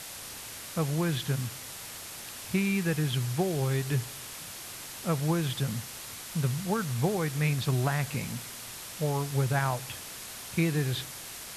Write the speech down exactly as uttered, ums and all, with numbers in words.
of wisdom. He that is void of wisdom. The word void means lacking or without. He that is